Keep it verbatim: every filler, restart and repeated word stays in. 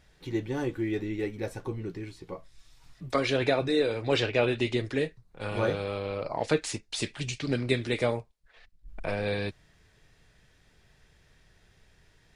qu'il est bien et qu'il y a des, il a sa communauté, je sais pas. Ben, j'ai regardé, euh, moi j'ai regardé des gameplays. Ouais. Euh, en fait, c'est c'est plus du tout le même gameplay qu'avant. Euh,